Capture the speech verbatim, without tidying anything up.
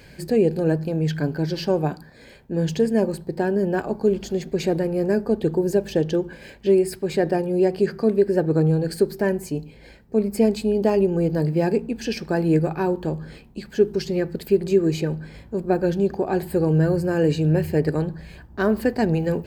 Jest to jednoletnia mieszkanka Rzeszowa. Mężczyzna rozpytany na okoliczność posiadania narkotyków zaprzeczył, że jest w posiadaniu jakichkolwiek zabronionych substancji. Policjanci nie dali mu jednak wiary i przeszukali jego auto. Ich przypuszczenia potwierdziły się. W bagażniku Alfy Romeo znaleźli mefedron, amfetaminę